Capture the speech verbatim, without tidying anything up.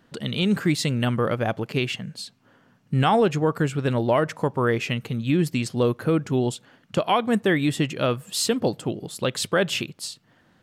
an increasing number of applications. Knowledge workers within a large corporation can use these low-code tools to augment their usage of simple tools like spreadsheets.